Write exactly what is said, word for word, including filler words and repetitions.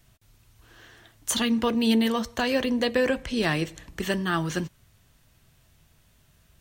Tra'n bod ni yn aelodau o'r Undeb Ewropeaidd, bydd y nawdd yn